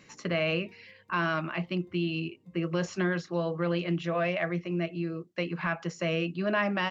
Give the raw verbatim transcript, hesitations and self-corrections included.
today. Um, I think the the listeners will really enjoy everything that you that you have to say. You and I met